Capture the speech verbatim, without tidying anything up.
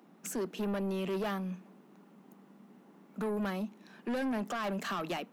สื่อพิมพ์วันนี้หรือยังรู้ไหมเรื่องนั้นกลายเป็นข่าวใหญ่